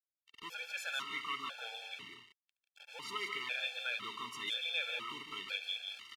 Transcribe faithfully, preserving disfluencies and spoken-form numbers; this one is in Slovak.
Pozrite sa napríklad na vo svojej knihe nájdete dokonca jediné autor pre deti.